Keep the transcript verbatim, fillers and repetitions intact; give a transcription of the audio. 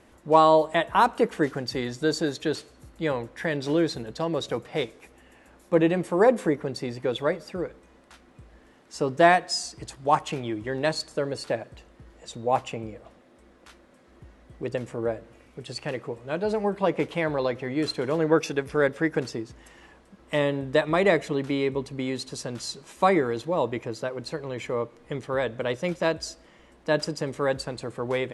While at optic frequencies, this is just, you know, translucent, it's almost opaque. But at infrared frequencies, it goes right through it. So that's, it's watching you. Your Nest thermostat is watching you with infrared, which is kind of cool. Now, it doesn't work like a camera like you're used to. It only works at infrared frequencies. And that might actually be able to be used to sense fire as well, because that would certainly show up infrared. But I think that's, that's its infrared sensor for waving.